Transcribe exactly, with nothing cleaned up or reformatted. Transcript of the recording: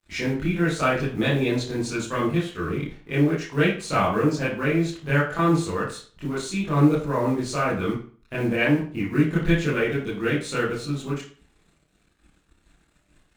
Schimpeter cited many instances from history in which great sovereigns had raised their consorts to a seat on the throne beside them, and then he recapitulated the great services which